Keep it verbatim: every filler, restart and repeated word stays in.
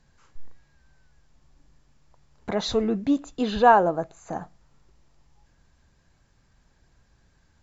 прошу любить и жаловаться